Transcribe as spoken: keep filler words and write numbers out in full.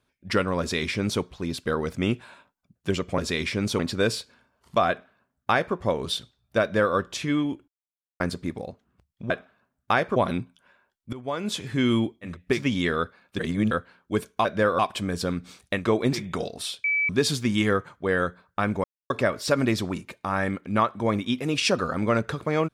generalization, so please bear with me. There's a pointization so into this, but I propose that there are two kinds of people. What I one, the ones who and big the year, the year with uh, their optimism and go into goals. This is the year where I'm going to work out seven days a week. I'm not going to eat any sugar. I'm going to cook my own